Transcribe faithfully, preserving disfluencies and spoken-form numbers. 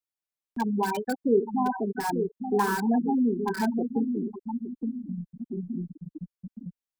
ทำไว้ก็คือแค่เป็นการล้างไม่ให้มีน้ำเกิดขึ้น